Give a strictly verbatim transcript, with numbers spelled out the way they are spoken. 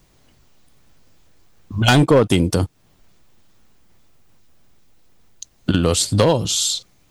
¿Blanco o tinto? Los dos.